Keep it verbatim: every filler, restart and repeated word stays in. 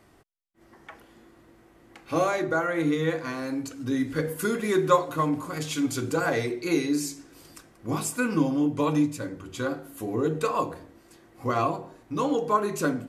Hi, Barry here, and the pet foodier dot com question today is, what's the normal body temperature for a dog? Well, normal body temp